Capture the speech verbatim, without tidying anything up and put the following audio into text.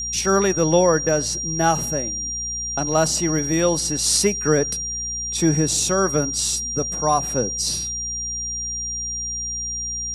Surely the Lord does nothing unless He reveals His secret to His servants, the prophets.